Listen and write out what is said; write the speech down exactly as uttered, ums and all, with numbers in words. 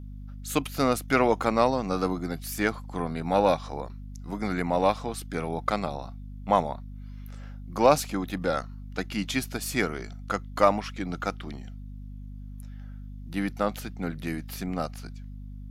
Собственно, с Первого канала надо выгнать всех, кроме Малахова. Выгнали Малахова с Первого канала. Мама, глазки у тебя такие чисто серые, как камушки на катуне. девятнадцать ноль девять семнадцать.